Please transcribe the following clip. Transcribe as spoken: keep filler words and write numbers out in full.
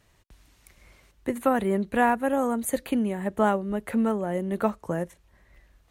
Bydd fory yn braf ar ôl amser cinio heblaw am y cymylau yn y Gogledd.